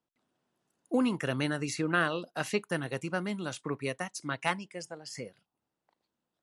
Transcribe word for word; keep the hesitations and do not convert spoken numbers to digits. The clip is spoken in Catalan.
Un increment addicional afecta negativament les propietats mecàniques de l'acer.